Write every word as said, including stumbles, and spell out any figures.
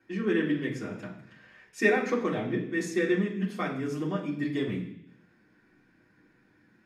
verebilmek zaten. C R M çok önemli ve C R M'i lütfen yazılıma indirgemeyin.